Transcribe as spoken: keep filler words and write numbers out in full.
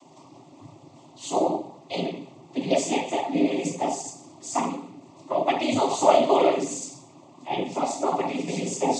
So, in previous lecture, we will discuss some properties of soil colloids. And first property we discuss